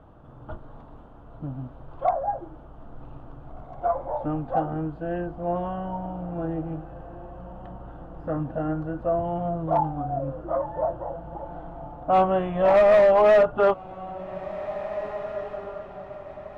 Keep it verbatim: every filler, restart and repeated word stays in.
Sometimes it's lonely, sometimes it's only. I mean, oh, what the